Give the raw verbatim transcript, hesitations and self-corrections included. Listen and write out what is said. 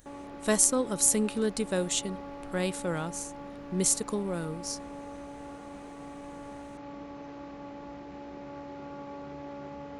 Vessel of singular devotion, pray for us. Mystical Rose.